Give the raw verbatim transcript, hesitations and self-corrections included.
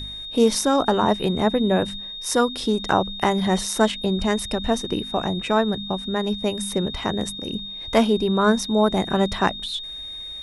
He is so alive in every nerve, so keyed up, and has such intense capacity for enjoyment of many things simultaneously, that he demands more than other types.